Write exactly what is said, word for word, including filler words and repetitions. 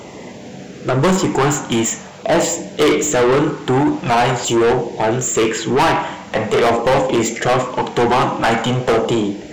Number sequence is S eight seven two nine zero one six Y and date of birth is twelfth October nineteen thirty.